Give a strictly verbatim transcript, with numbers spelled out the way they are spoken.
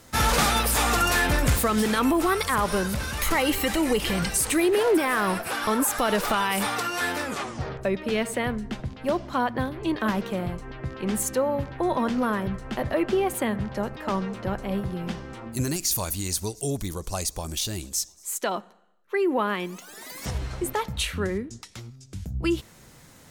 From the number one album, Pray for the Wicked, streaming now on Spotify. O P S M, your partner in eye care. In store or online at o p s m dot com dot a u. In the next five years, we'll all be replaced by machines. Stop. Rewind. Is that true? We...